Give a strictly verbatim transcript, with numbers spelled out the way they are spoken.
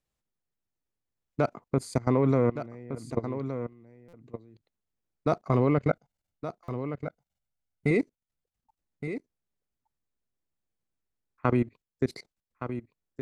لا بس هنقولها ان لا هي بس البرازيل. هنقولها ان هي البرازيل. لا انا بقول لك لا. لا انا بقول لك لا. ايه؟ ايه؟ حبيبي تسلم. حبيبي.